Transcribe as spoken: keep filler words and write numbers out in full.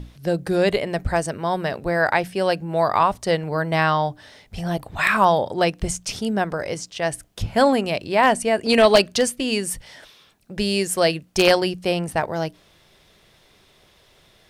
the good in the present moment, where I feel like more often we're now being like, wow, like this team member is just killing it. Yes, yes. You know, like just these, these like daily things that we're like,